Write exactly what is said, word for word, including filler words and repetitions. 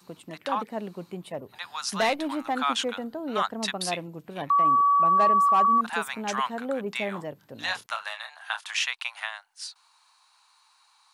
తీసుకొచ్చినట్టు అధికారులు గుర్తించారు. బ్యాగ్ నుంచి తనిఖీ చేయడంతో ఈ అక్రమ బంగారం గుట్టు రట్టయింది. బంగారం స్వాధీనం చేసుకున్న అధికారులు విచారణ జరుపుతున్నారు.